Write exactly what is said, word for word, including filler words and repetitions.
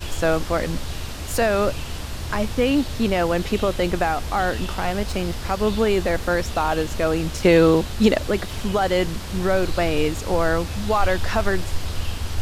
So important. So I think, you know, when people think about art and climate change, probably their first thought is going to, you know, like flooded roadways or water-covered